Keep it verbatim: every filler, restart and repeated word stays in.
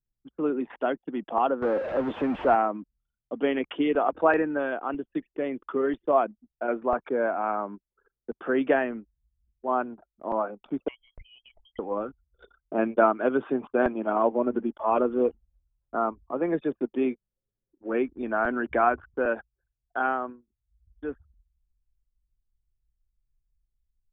absolutely stoked to be part of it. Ever since um, I've been a kid, I played in the under sixteens Koori side as like a um, the pre-game one. Oh, two thousand it was, and um, ever since then, you know, I wanted to be part of it. Um, I think it's just a big week, you know, in regards to um, just